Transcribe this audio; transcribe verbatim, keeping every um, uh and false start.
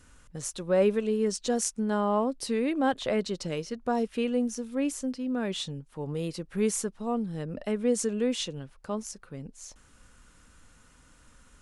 Mister Waverley is just now too much agitated by feelings of recent emotion for me to press upon him a resolution of consequence.